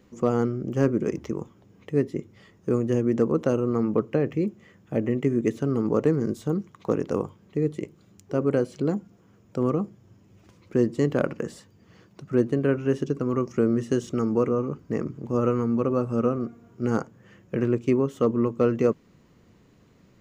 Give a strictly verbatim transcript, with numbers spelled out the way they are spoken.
One जहाँ भी रही ठीक अच्छे और जहाँ भी दब तार नंबरटा ये आइडेंटिफिकेशन नंबर रे मेंशन करदब ठीक अच्छे। तापर आसला तुम प्रेजेंट एड्रेस तो प्रेजेंट एड्रेस रे तुम प्रेमिसेस नंबर और नेम घर नंबर बा घर ना ये लिखब सब लोकालिटी